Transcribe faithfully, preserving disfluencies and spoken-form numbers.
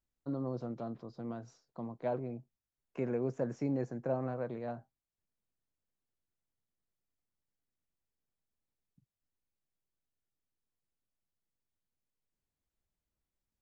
No me gustan tanto, soy más como que alguien que le gusta el cine centrado en la realidad.